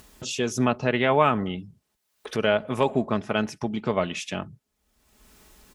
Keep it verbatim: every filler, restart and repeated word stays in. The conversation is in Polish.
się z materiałami, które wokół konferencji publikowaliście?